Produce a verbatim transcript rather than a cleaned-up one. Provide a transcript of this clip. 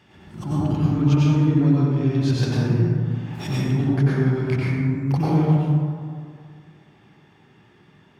Entre le mois de mai de cette année. Et donc, euh, avec une courbe